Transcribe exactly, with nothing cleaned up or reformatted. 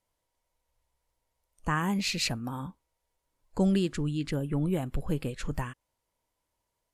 答案是什么？功利主义者永远不会给出答案。